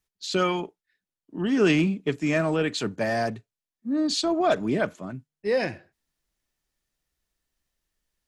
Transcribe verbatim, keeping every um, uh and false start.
So really, if the analytics are bad, eh, so what? We have fun. Yeah.